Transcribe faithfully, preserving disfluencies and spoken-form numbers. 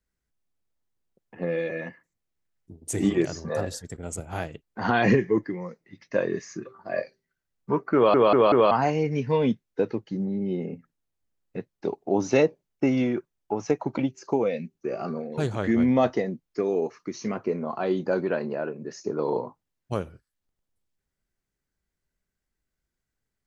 へえ、ぜひ、いいですね。あの、試してみてください。はい。はい、僕も行きたいです。はい。僕は、僕は僕は前日本行った時に、えっと、尾瀬っていう、尾瀬国立公園って、あの、はいはいはい。群馬県と福島県の間ぐらいにあるんですけど、はいはい。